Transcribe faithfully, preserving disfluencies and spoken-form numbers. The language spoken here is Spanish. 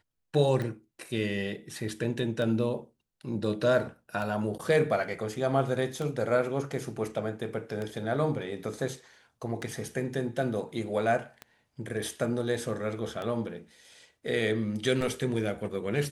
porque se está intentando dotar a la mujer para que consiga más derechos de rasgos que supuestamente pertenecen al hombre. Y entonces, como que se está intentando igualar restándole esos rasgos al hombre. Eh, yo no estoy muy de acuerdo con esto.